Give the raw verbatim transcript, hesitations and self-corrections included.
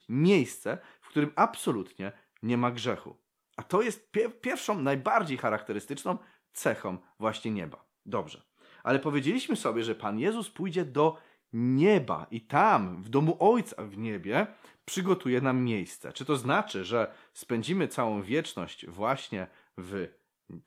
miejsce, w którym absolutnie nie ma grzechu. A to jest pie- pierwszą, najbardziej charakterystyczną cechą właśnie nieba. Dobrze. Ale powiedzieliśmy sobie, że Pan Jezus pójdzie do nieba i tam, w domu Ojca w niebie, przygotuje nam miejsce. Czy to znaczy, że spędzimy całą wieczność właśnie w